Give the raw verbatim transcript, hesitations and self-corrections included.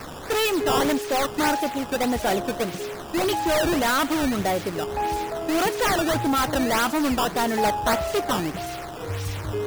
ഇത്രയും കാലം സ്റ്റോക്ക് മാർക്കറ്റിൽ കിടന്ന് കളിച്ചിട്ടും എനിക്കൊരു ലാഭവും ഉണ്ടായിട്ടില്ല. കുറച്ചാളുകൾക്ക് മാത്രം ലാഭമുണ്ടാക്കാനുള്ള തട്ടിപ്പാണിത്.